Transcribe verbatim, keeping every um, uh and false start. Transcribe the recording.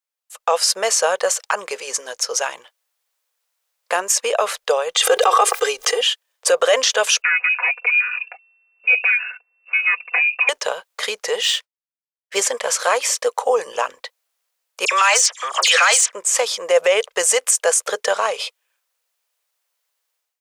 aufs Messer das Angewesene zu sein. Ganz wie auf Deutsch wird auch auf Britisch zur Brennstoffspeicher kritisch: Wir sind das reichste Kohlenland. Die meisten und die reichsten Zechen der Welt besitzt das Dritte Reich.